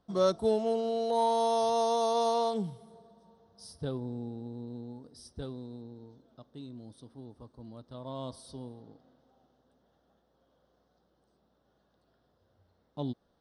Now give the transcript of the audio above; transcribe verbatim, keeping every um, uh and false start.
ربكم الله. استووا استووا أقيموا صفوفكم وتراصوا. الله